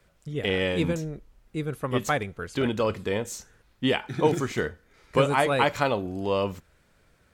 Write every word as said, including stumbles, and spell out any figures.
Yeah, and even even from a fighting perspective. Doing a delicate dance. Yeah, oh, for sure. But I, like, I kind of love